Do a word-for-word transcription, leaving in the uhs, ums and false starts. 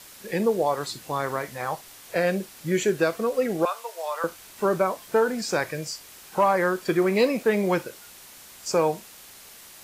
in the water supply right now, and you should definitely run the water for about thirty seconds prior to doing anything with it. So